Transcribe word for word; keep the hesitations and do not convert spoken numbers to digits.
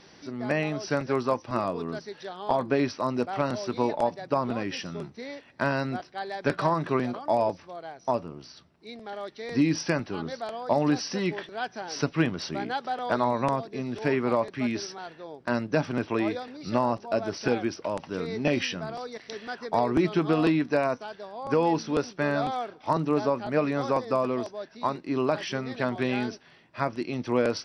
The main centers of power are based on the principle of domination and the conquering of others. These centers only seek supremacy and are not in favor of peace, and definitely not at the service of their nations. Are we to believe that those who spend hundreds of millions of dollars on election campaigns have the interest